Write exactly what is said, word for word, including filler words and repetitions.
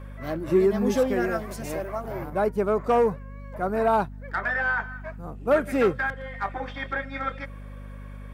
Ne, že nemůžou jinak, aby se servali. Dajte velkou, kamera. Kamera. No, vlci. A pouští první vlky.